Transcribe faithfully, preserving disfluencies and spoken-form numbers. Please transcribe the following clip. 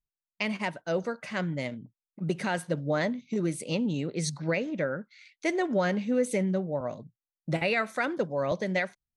and have overcome them, because the one who is in you is greater than the one who is in the world. They are from the world and therefore